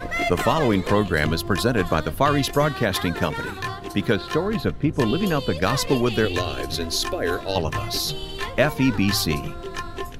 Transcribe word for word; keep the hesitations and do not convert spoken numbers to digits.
The following program is presented by the Far East Broadcasting Company because stories of people living out the gospel with their lives inspire all of us. F E B C.